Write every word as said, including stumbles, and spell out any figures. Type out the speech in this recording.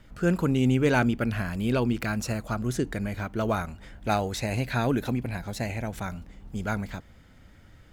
เพื่อนคนนี้นี้เวลามีปัญหานี้เรามีการแชร์ความรู้สึกกันไหมครับระหว่างเราแชร์ให้เขาหรือเขามีปัญหาเขาแชร์ให้เราฟังมีบ้างไหมครับ